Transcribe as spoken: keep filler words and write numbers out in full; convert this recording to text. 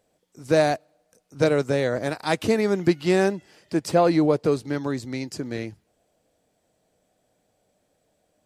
that that are there. And I can't even begin to tell you what those memories mean to me.